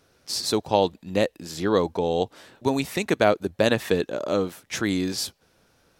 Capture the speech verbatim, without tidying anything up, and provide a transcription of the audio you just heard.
so-called net zero goal. When we think about the benefit of trees,